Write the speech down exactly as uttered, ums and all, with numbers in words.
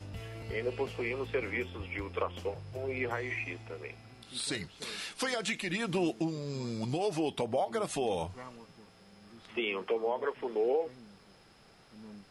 E ainda possuímos serviços de ultrassom e raio-x também. Sim. Foi adquirido um novo tomógrafo? Sim, um tomógrafo novo.